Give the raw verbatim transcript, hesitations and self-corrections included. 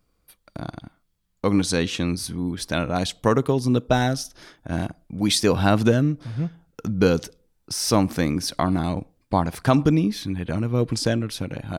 uh, organizations who standardized protocols in the past. Uh, we still have them, mm-hmm. but some things are now part of companies and they don't have open standards, so they ha-